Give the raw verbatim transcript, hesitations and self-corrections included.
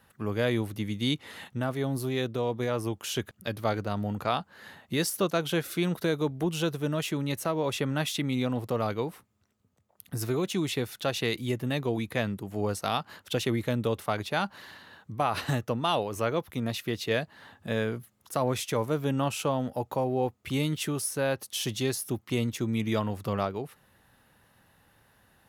Blu-rayu, w D V D, nawiązuje do obrazu Krzyk Edwarda Muncha. Jest to także film, którego budżet wynosił niecałe osiemnaście milionów dolarów. Zwrócił się w czasie jednego weekendu w U S A, w czasie weekendu otwarcia. Ba, to mało. Zarobki na świecie całościowe wynoszą około pięćset trzydzieści pięć milionów dolarów.